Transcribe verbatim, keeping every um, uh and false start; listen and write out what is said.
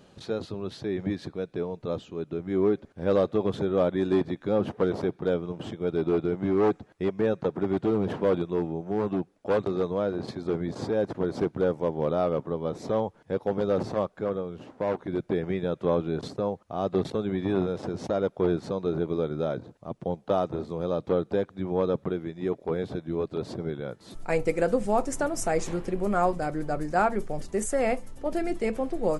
Processo número seis mil e cinquenta e um traço oito barra dois mil e oito. Relator Conselheiro Ari Leite Campos, parecer prévio número cinquenta e dois barra dois mil e oito. Ementa a Prefeitura Municipal de Novo Mundo, contas anuais exercício dois mil e sete, parecer prévio favorável, aprovação. Recomendação à Câmara Municipal que determine a atual gestão a adoção de medidas necessárias à correção das irregularidades apontadas no relatório técnico de modo a prevenir a ocorrência de outras semelhantes. A íntegra do voto está no site do Tribunal w w w ponto t c e ponto m t ponto gov